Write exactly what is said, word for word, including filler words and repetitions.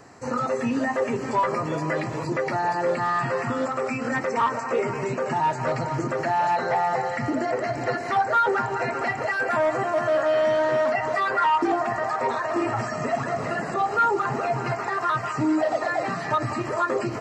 के पड़ल नहीं भूताला लकी राजा के देखा तो दुताला देख के सोना लगे बेटा